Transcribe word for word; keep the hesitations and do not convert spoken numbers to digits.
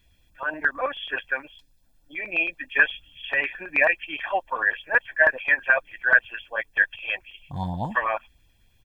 Under most systems, you need to just say who the I T helper is, and that's the guy that hands out the addresses like they're candy Aww. from a